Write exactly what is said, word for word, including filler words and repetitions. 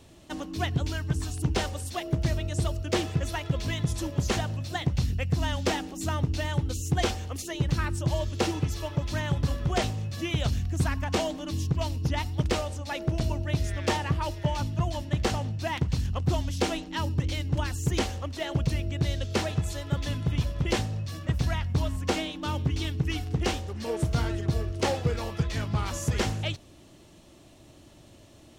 Never threat, a lyricist who never sweat. Comparing yourself to me is like a bitch to a Chevrolet. And clown rappers, I'm bound to slay. I'm saying hi to all the cuties from around the way. Yeah, cause I got all of them strung, Jack. My girls are like boomerangs, no matter how far I throw them, they come back. I'm coming straight out the N Y C. I'm down with digging in the crates and I'm M V P. If rap was a game, I'll be M V P. The most valuable poet on the M I C. Hey.